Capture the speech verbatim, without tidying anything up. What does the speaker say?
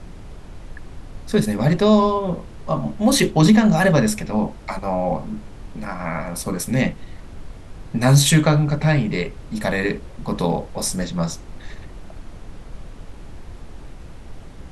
そうですね。割と、あ、もしお時間があればですけど、あの、な、そうですね。何週間か単位で行かれることをお勧めします。